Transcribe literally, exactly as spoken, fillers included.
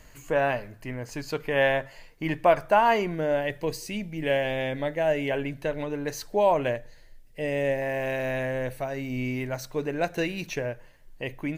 differenti, nel senso che il part-time è possibile magari all'interno delle scuole, e fai la scodellatrice e quindi